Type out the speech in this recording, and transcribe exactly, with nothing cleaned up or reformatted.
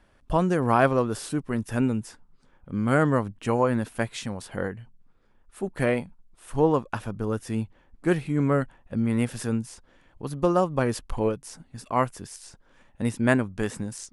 Upon the arrival of the superintendent, a murmur of joy and affection was heard. Fouquet, full of affability, good humor, and munificence, was beloved by his poets, his artists, and his men of business.